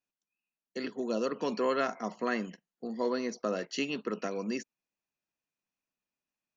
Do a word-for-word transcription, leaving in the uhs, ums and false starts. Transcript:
El jugador controla a Flint, un joven espadachín y protagonista.